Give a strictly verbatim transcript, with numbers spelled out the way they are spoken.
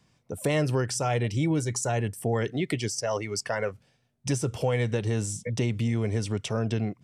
The fans were excited. He was excited for it. And you could just tell he was kind of disappointed that his debut and his return didn't